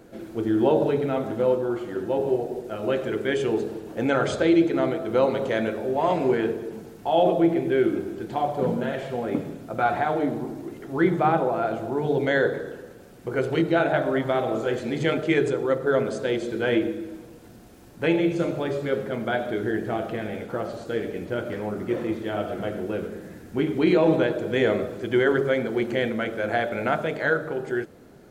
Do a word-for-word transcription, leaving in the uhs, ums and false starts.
with your local economic developers, your local uh, elected officials, and then our state economic development cabinet, along with all that we can do to talk to them nationally about how we re- revitalize rural America. Because we've got to have a revitalization. These young kids that were up here on the stage today, they need some place to be able to come back to here in Todd County and across the state of Kentucky in order to get these jobs and make a living. We, we owe that to them to do everything that we can to make that happen. And I think agriculture is